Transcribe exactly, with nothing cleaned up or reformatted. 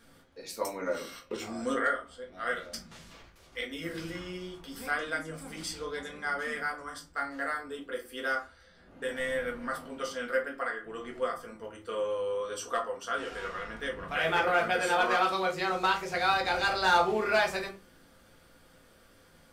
Es todo muy raro. Pues muy raro, sí. A ver, en Early quizá el daño físico que tenga Vega no es tan grande y prefiera tener más puntos en el repel para que Kuroki pueda hacer un poquito de su capa un sallo, pero realmente... Bueno, para el marrón, espérate en la parte de abajo con el señor más que se acaba de cargar la burra. Ese